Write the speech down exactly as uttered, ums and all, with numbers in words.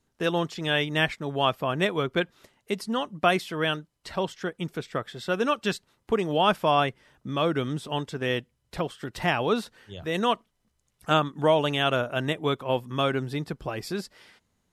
They're launching a national Wi-Fi network, but it's not based around Telstra infrastructure. So they're not just putting Wi-Fi modems onto their Telstra towers. Yeah. They're not um, rolling out a, a network of modems into places.